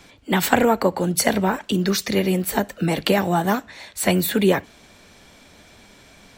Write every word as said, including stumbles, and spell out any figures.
Nafarroako kontserba industriarentzat merkeagoa da zainzuriak